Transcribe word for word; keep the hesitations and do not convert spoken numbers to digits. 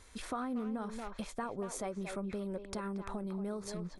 Fine enough, if that will save me from being looked down upon in Milton.